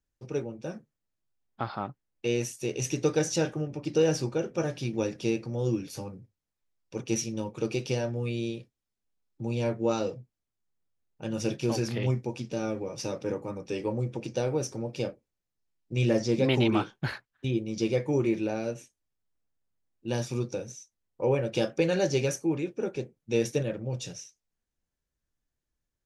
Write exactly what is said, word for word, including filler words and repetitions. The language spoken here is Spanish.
pregunta. Ajá. Este, es que toca echar como un poquito de azúcar para que igual quede como dulzón, porque si no, creo que queda muy, muy aguado, a no ser que uses Ok. muy poquita agua, o sea, pero cuando te digo muy poquita agua es como que ni las llegue a cubrir, Mínima. sí, ni llegue a cubrir las, las frutas, o bueno, que apenas las llegue a cubrir, pero que debes tener muchas.